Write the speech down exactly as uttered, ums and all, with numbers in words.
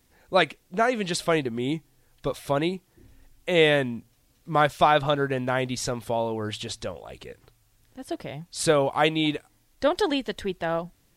Like, not even just funny to me, but funny. And my five hundred ninety some followers just don't like it. That's okay. So I need... Don't delete the tweet, though.